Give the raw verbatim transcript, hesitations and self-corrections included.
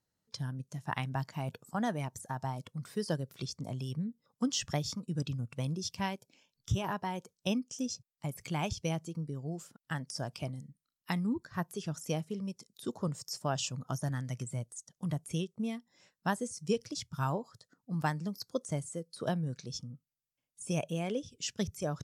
mit der Vereinbarkeit von Erwerbsarbeit und Fürsorgepflichten erleben und sprechen über die Notwendigkeit, Care-Arbeit endlich als gleichwertigen Beruf anzuerkennen. Anouk hat sich auch sehr viel mit Zukunftsforschung auseinandergesetzt und erzählt mir, was es wirklich braucht, um Wandlungsprozesse zu ermöglichen. Sehr ehrlich spricht sie auch